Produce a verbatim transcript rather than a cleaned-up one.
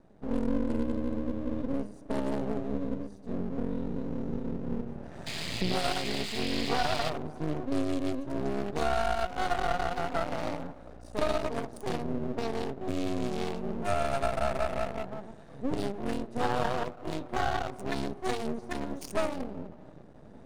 We talk because we think the same.